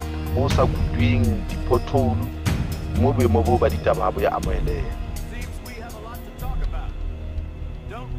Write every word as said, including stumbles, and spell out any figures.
o sa kutlwing di-pothole mo boemo bo ba ditaba bo ya amoheleha.